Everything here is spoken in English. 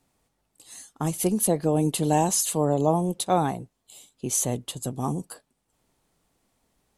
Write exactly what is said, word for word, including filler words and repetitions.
"I think they're going to last for a long time," he said to the monk.